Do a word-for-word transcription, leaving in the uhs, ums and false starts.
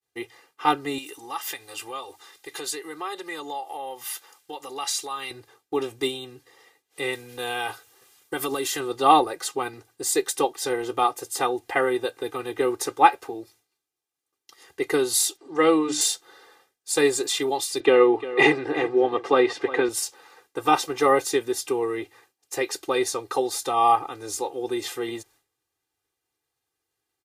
had me laughing as well, because it reminded me a lot of what the last line would have been in uh, Revelation of the Daleks, when the Sixth Doctor is about to tell Peri that they're going to go to Blackpool, because Rose says that she wants to go in a warmer place because the vast majority of this story takes place on Cold Star and there's all these freezes.